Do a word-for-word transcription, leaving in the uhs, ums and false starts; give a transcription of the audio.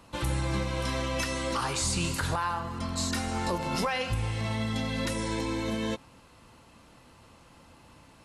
I see clouds of gray